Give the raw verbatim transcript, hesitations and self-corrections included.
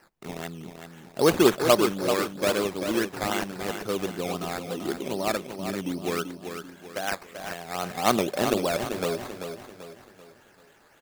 And I wish it was covered more, but it was a weird time and we had COVID going on. But you're doing a lot of community work back on, on the, and the West Coast.